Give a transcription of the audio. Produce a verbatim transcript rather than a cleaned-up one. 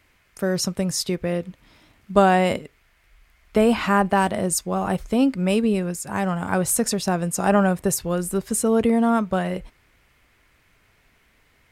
for something stupid, but they had that as well. I think maybe it was, I don't know, I was six or seven, so I don't know if this was the facility or not, but